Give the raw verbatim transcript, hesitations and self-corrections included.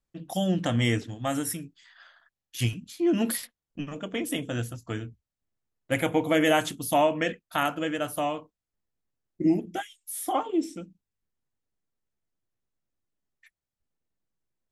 conta mesmo. Mas assim, gente, eu nunca, nunca pensei em fazer essas coisas. Daqui a pouco vai virar, tipo, só mercado, vai virar só fruta e só isso.